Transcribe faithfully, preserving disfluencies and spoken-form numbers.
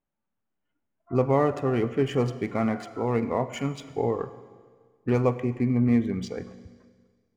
Laboratory officials began exploring options for relocating the museum site.